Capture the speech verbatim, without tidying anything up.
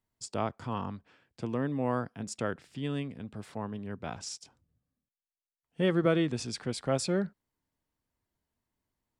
dot com to learn more and start feeling and performing your best. Hey everybody, this is Chris Kresser.